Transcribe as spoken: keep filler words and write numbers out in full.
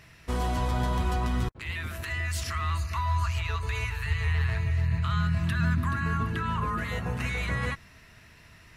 If there's trouble, he'll be there, underground or in the air.